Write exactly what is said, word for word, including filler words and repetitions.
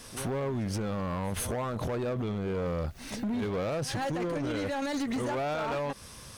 fois où il faisait un froid incroyable, mais, euh, oui. mais voilà, c'est ah, cool. Ah, t'as connu mais... l'hivernal du blizzard. Ouais, là,